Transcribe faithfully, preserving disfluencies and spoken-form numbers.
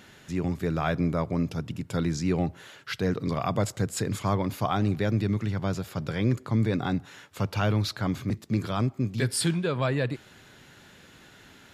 Wir leiden darunter. Digitalisierung stellt unsere Arbeitsplätze in Frage und vor allen Dingen werden wir möglicherweise verdrängt, kommen wir in einen Verteilungskampf mit Migranten. Die Der Zünder war ja die